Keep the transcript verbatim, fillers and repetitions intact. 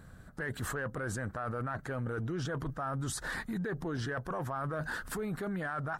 P E C foi apresentada na Câmara dos Deputados e, depois de aprovada, foi encaminhada